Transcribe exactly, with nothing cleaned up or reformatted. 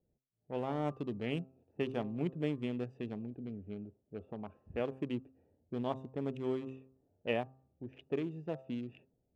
Olá, tudo bem? Seja muito bem-vinda, seja muito bem-vindo. Eu sou Marcelo Felipe e o nosso tema de hoje é os três desafios